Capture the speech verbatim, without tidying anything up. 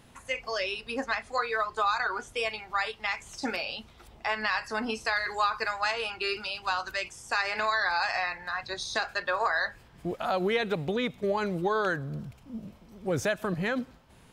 Basically, because my four-year-old daughter was standing right next to me, and that's when he started walking away and gave me, well, the big sayonara, and I just shut the door. Uh, we had to bleep one word. Was that from him?